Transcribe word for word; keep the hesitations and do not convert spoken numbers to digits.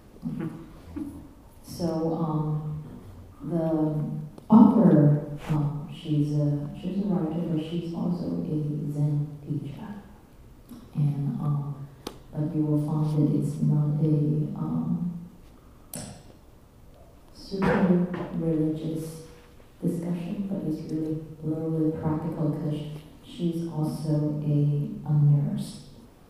So um, the author, um, she's a she's a writer, but she's also a Zen teacher, and um, but you will find that it's not a um, super religious discussion, but it's really literally practical because she's also a, a nurse.